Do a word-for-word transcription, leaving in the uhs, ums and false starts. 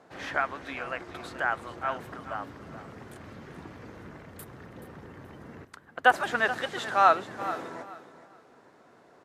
Ich habe Dialektostase aufgenommen. Das war schon der dritte Strahl.